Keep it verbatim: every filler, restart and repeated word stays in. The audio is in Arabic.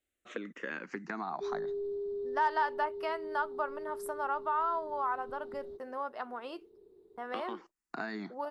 في الج... في الجامعة او حاجة؟ لا لا، ده كان اكبر منها في سنة رابعة وعلى درجة ان هو يبقى معيد. اه. تمام. ايوه.